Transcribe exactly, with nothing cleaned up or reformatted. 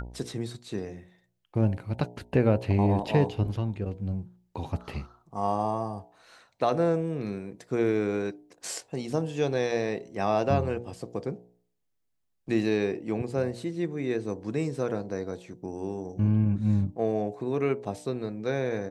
진짜 재밌었지. 그러니까 딱 그때가 어, 제일 어. 최전성기였는 것 같아. 아, 나는 그, 한 이, 삼 주 전에 야당을 음. 봤었거든? 근데 이제 용산 씨지비에서 무대 인사를 한다 해가지고, 음, 음, 어, 그거를 봤었는데,